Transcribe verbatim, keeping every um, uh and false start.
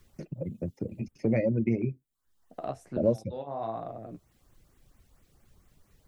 انت أنت سامع يعمل بيها ايه؟ اصل خلاص. الموضوع